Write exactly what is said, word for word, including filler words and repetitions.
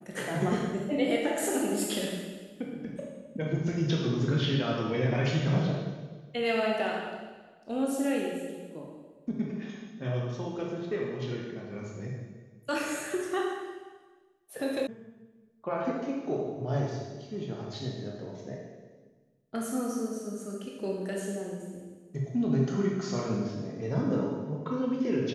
だから、まあ、別に下手くそなんですけど。や、普通にちょっと難しいなと思いながら聞いてました。え、でもなんか、面白いです、結構。なるほど。総括して面白いって感じなんですね。そうそう。これあれ結構前ですよね。きゅうじゅうはちねんってなってますね。あ、そうそうそうそう、結構昔なんですよ。え、今度ネットフリックスあるんですね。え、なんだろう。僕の見てるチ